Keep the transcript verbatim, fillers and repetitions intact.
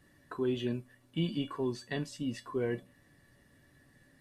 equation E equals mc squared